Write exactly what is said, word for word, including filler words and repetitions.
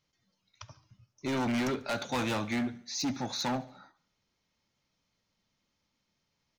Et au mieux à trois virgule six pour cent